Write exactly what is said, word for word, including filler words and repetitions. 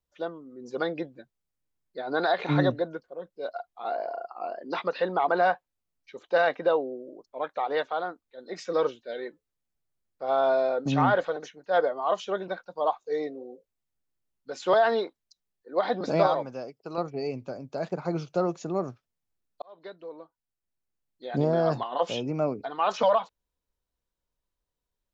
افلام من زمان جدا. يعني انا اخر حاجه امم بجد اتفرجت ع- ع- ان احمد حلمي عملها، شفتها كده واتفرجت عليها فعلا، كان اكس لارج تقريبا. فمش امم عارف، انا مش متابع، ما اعرفش الراجل ده اختفى راح فين و... بس هو يعني الواحد لا يا عم، مستغرب. ده اكس لارج ايه؟ انت انت اخر حاجه شفتها له اكس لارج؟ اه بجد والله، يعني ما ما ياه، ده اعرفش. قديم اوي. انا ما اعرفش هو راح